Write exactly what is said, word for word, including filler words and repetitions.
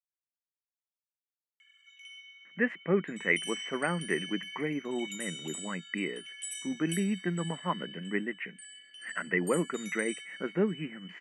This potentate was surrounded with grave old men with white beards, who believed in the Mohammedan religion, and they welcomed Drake as though he himself